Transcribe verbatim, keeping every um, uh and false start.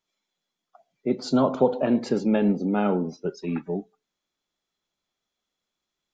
It's not what enters men's mouths that's evil.